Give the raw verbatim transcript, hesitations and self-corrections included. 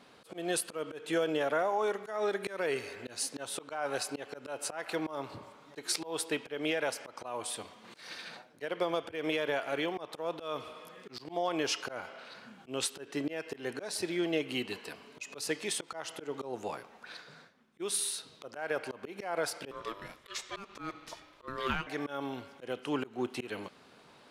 ministro, bet jo nėra, o ir gal ir gerai, nes nesugavęs niekada atsakymą tikslaus, tai premjerės paklausiu. Gerbiama premjerė, ar jums atrodo žmoniška nustatinėti ligas ir jų negydyti? Aš pasakysiu, ką aš turiu galvoj. Jūs padarėt labai gerą sprendimą. Gimėm retų ligų tyrimą.